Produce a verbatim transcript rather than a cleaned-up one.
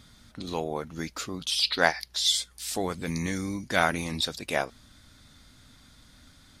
Lord recruits Drax for the new Guardians of the Galaxy.